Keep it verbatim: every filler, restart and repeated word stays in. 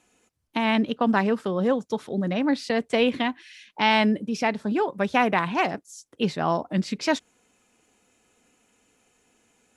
En ik kwam daar heel veel heel toffe ondernemers uh, tegen. En die zeiden van, joh, wat jij daar hebt, is wel een succes.